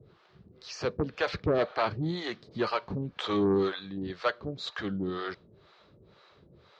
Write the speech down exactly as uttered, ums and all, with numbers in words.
qui s'appelle Kafka à Paris et qui raconte euh, les vacances que le